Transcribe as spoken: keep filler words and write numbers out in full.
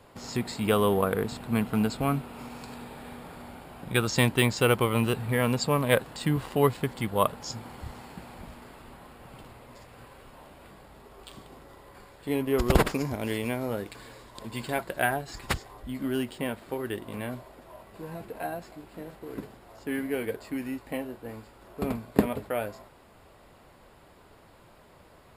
six yellow wires coming from this one. I got the same thing set up over here on this one. I got two four fifty watts. If you're gonna do a real coon hounder, you know, like if you have to ask, you really can't afford it, you know. If you have to ask, you can't afford it. So here we go. Got two of these Panther things. Boom, got my fries.